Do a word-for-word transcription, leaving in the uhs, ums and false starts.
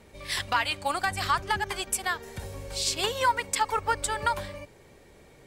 বাড়ির কোনো কাজে হাত লাগাতে দিচ্ছে না, সেই অমিত ঠাকুরপোর জন্য